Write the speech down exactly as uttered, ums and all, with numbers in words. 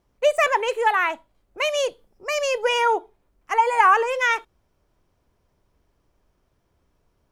นี่เส้นแบบนี้คืออะไรไม่มีไม่มีวิวอะไรเลยเหรอหรือยังไง